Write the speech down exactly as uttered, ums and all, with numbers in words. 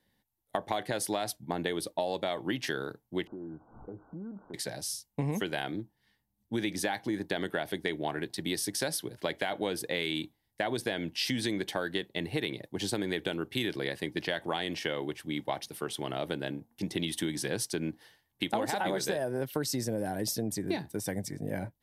Our podcast last Monday was all about Reacher, which is a huge success mm-hmm. for them with exactly the demographic they wanted it to be a success with. Like that was a, that was them choosing the target and hitting it, which is something they've done repeatedly. I think the Jack Ryan show, which we watched the first one of and then continues to exist and people I are was, happy I with it. I watched the first season of that. I just didn't see the, yeah. the second season. Yeah.